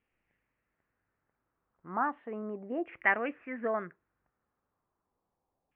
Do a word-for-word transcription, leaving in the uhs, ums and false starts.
маша и медведь второй сезон